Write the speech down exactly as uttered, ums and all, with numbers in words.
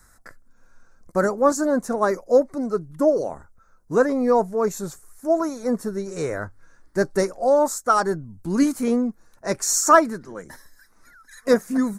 But it wasn't until I opened the door, letting your voices fully into the air, that they all started bleating excitedly. If you've